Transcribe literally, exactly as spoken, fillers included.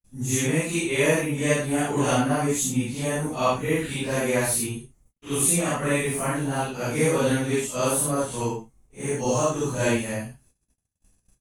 ਜਿਵੇਂ ਕਿ air India ਦੀਆਂ ਉਡਾਨਾਂ ਵਿੱਚ ਨੀਤੀਆਂ ਨੂੰ ਅਪਡੇਟ ਕੀਤਾ ਗਿਆ ਸੀ, ਤੁਸੀਂ ਆਪਣੇ ਰਿਫੰਡ ਨਾਲ ਅੱਗੇ ਵਧਣ ਵਿੱਚ ਅਸਮਰਥ ਹੋ। ਇਹ ਬਹੁਤ ਦੁਖਦਾਈ ਹੈ।